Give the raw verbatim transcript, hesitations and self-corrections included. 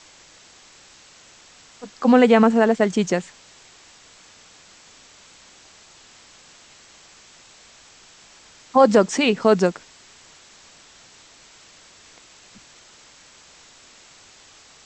¿Cómo le llamas a las salchichas? Hot dog, sí, hot dog.